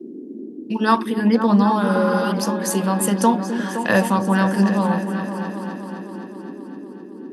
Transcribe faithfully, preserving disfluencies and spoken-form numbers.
On l'a emprisonné pendant, heu, il me semble que c'est vingt-sept ans, heu, enfin qu'on l'a emprisonné pendant